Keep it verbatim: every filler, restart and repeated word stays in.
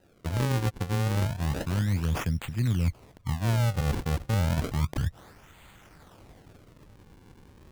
הרגע הזה שאתם קיווינו לו,